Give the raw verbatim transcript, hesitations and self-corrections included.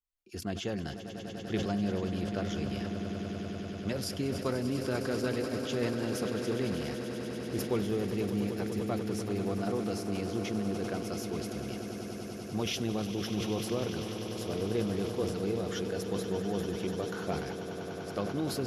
Изначально, при планировании вторжения, мерзкие парамиты оказали отчаянное сопротивление, используя древние артефакты своего народа с неизученными до конца свойствами. Мощный воздушный флот сларгов, в свое время легко завоевавший господство в воздухе Бакхара, столкнулся